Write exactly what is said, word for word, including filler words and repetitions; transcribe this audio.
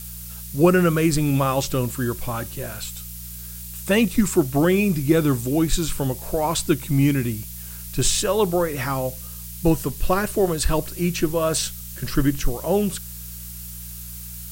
What an amazing milestone for your podcast. Thank you for bringing together voices from across the community to celebrate how both the platform has helped each of us contribute to our own